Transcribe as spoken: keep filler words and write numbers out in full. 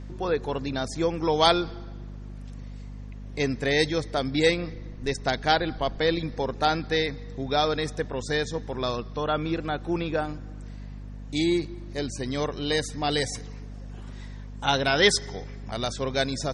grupo de coordinación global, entre ellos también destacar el papel importante jugado en este proceso por la doctora Mirna Cunningham y el señor Les Maleser. Agradezco a las organizaciones